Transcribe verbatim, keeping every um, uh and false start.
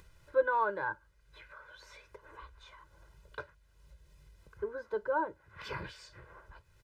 banana. You will see the future. It was the gun. Yes.